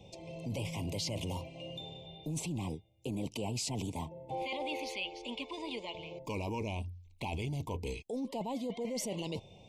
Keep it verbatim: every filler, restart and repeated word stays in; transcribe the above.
dejan de serlo. Un final en el que hay salida. cero dieciséis, ¿en qué puedo ayudarle? Colabora Cadena COPE. Un caballo puede ser la mejor.